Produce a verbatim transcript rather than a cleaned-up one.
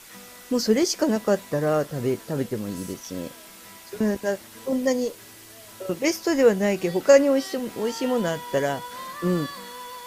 もうそれしかなかったら食べ、食べてもいい別に。そんな、そんなに、ベストではないけど、他に美味しい、美味しいものあったら、うん、